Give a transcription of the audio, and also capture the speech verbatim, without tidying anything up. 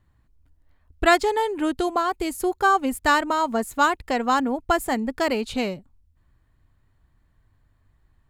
પ્રજનન ઋતુમાં તે સૂકા વિસ્તારમાં વસવાટ કરવાનું પસંદ કરે છે.